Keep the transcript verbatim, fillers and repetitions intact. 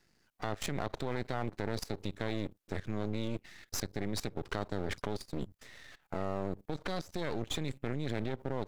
a všem aktualitám, které se týkají technologií, se kterými se potkáte ve školství. Podcast je určený v první řadě pro